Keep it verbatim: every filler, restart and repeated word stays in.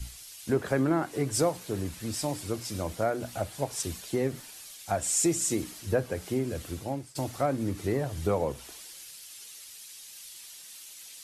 Le Kremlin exhorte les puissances occidentales à forcer Kiev à cesser d'attaquer la plus grande centrale nucléaire d'Europe.